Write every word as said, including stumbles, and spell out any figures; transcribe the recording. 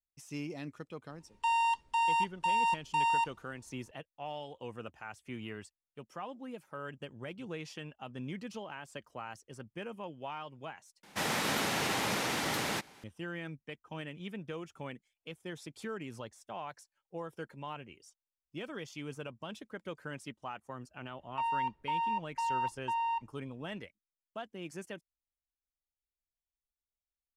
C and cryptocurrency. If you've been paying attention to cryptocurrencies at all over the past few years, you'll probably have heard that regulation of the new digital asset class is a bit of a wild west. Ethereum, Bitcoin, and even Dogecoin if they're securities like stocks or if they're commodities. The other issue is that a bunch of cryptocurrency platforms are now offering banking-like services, including lending, but they exist outside